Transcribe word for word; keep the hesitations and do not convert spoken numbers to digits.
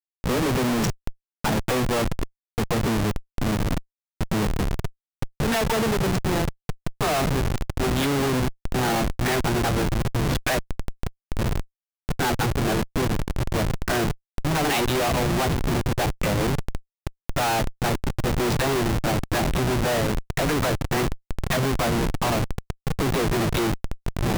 The only thing is, I favor supporting the nobody with the when you uh, have another respect, not something that is good, but um, you have an idea of what that goes, but like what you're saying, like that even though everybody thinks everybody is hard, who goes in a big